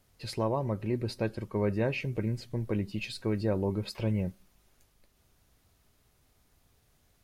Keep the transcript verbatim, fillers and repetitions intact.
Эти слова могли бы стать руководящим принципом политического диалога в стране.